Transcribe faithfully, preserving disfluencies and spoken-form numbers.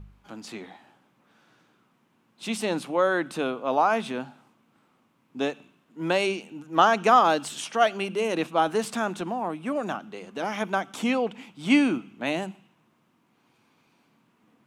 happens here. She sends word to Elijah that may my gods strike me dead if by this time tomorrow you're not dead, that I have not killed you, man.